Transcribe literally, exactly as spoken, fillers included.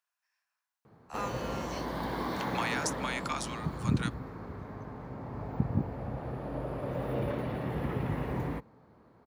Um... Mai e, asta, mai e cazul, vă întreb.